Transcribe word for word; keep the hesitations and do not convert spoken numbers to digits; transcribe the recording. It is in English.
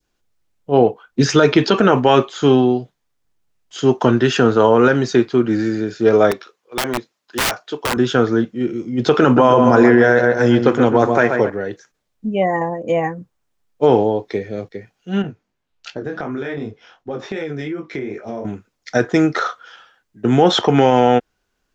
Oh, it's like you're talking about two two conditions, or let me say two diseases. Yeah, like let me yeah, two conditions. Like you, you're talking about malaria and you're talking about typhoid, right? Yeah, yeah. Oh, okay, okay. Hmm. I think I'm learning. But here in the U K, um, I think the most common